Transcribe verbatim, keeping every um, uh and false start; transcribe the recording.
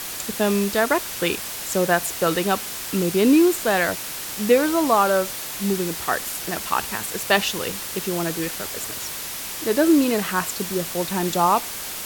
with them directly. So that's building up maybe a newsletter. There's a lot of moving parts in a podcast, especially if you want to do it for a business. That doesn't mean it has to be a full-time job.